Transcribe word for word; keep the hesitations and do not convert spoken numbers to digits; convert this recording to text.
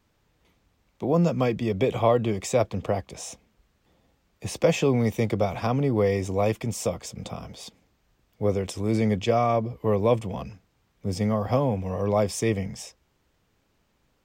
but one that might be a bit hard to accept and practice, especially when we think about how many ways life can suck sometimes, whether it's losing a job or a loved one, losing our home or our life savings.